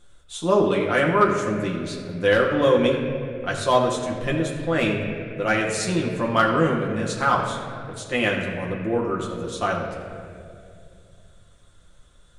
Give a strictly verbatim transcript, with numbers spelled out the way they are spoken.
Slowly I emerged from these, and there below me I saw the stupendous plain that I had seen from my room in this house that stands on the borders of the silent.